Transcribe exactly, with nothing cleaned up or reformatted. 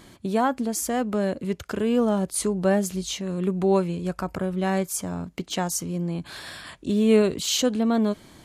я для себе відкрила цю безліч любові, яка проявляється під час війни. І що для мене